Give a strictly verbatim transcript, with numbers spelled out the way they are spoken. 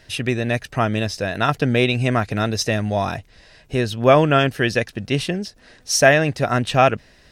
should be the next Prime Minister, and after meeting him, I can understand why. He is well known for his expeditions, sailing to uncharted